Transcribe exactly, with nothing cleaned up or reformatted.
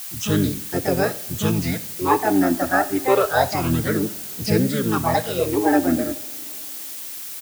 ಝನಿ ಅಥವಾ ಜಂಜೀರ್ ಮಾಟಂನಂತಹ ಇತರ ಆಚರಣೆಗಳು ಜಂಜೀರ್ನ ಬಳಕೆಯನ್ನು ಒಳಗೊಂಡರು.